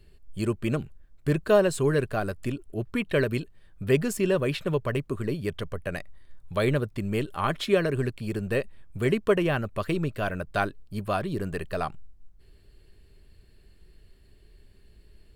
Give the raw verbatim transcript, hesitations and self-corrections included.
இருப்பினும், பிற்கால சோழர் காலத்தில் ஒப்பீட்டளவில் வெகுசில வைஷ்ணவ படைப்புகளே இயற்றப்பட்டன, வைணவத்தின் மேல் ஆட்சியாளர்களுக்கு இருந்த வெளிப்படையான பகைமை காரணத்தால் இவ்வாறு இருந்திருக்கலாம்.